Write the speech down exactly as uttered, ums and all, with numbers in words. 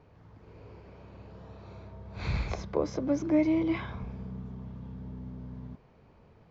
способы сгорели.